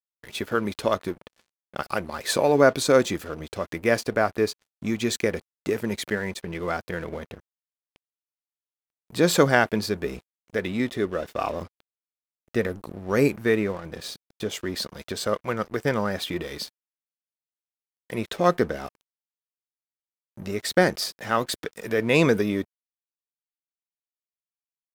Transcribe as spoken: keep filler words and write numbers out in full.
You've heard me talk to, on my solo episodes, you've heard me talk to guests about this. You just get a different experience when you go out there in the winter. Just so happens to be that a YouTuber I follow did a great video on this just recently, just so, within the last few days. And he talked about the expense, how exp the name of the